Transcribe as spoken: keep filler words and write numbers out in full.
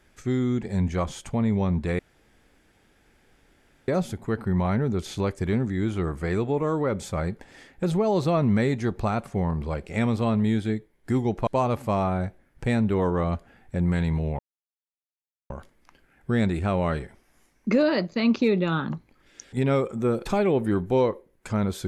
food in just twenty-one days. Yes, a quick reminder that selected interviews are available at our website, as well as on major platforms like Amazon Music, Google, Spotify, Pandora, and many more. Randy, how are you? Good. Thank you, Don. You know, the title of your book kind of